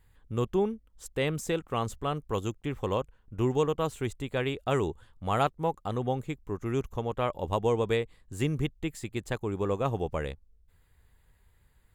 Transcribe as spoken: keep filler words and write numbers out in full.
নতুন stem cell transplant প্ৰযুক্তিৰ ফলত দুৰ্বলতা সৃষ্টিকাৰী আৰু মাৰাত্মক আনুবংশিক প্ৰতিৰোধ ক্ষমতাৰ অভাৱৰ বাবে জিন ভিত্তিক চিকিৎসা কৰিব লগা হ'ব পাৰে।